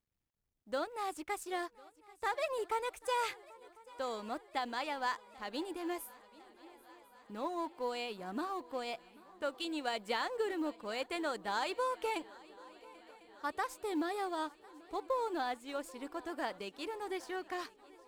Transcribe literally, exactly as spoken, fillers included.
どんな味かしら、食べに行かなくちゃと思ったマヤは旅に出ます。野を越え山を越え、時にはジャングルも越えての大冒険。果たしてマヤはポポーの味を知ることができるのでしょうか。